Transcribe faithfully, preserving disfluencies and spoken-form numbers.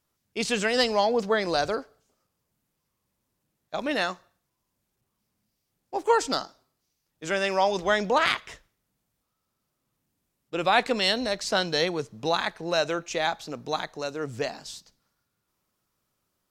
He says, is there anything wrong with wearing leather? Help me now. Well, of course not. Is there anything wrong with wearing black? But if I come in next Sunday with black leather chaps and a black leather vest,